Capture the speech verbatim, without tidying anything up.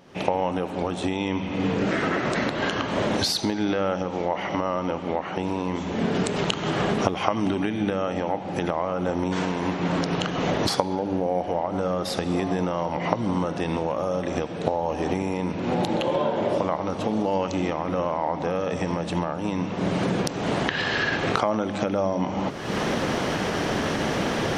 الشيطان الرجيم بسم الله الرحمن الرحيم الحمد لله رب العالمين صلى الله على سيدنا محمد وآله الطاهرين ولعنة الله على أعدائهم أجمعين. كان الكلام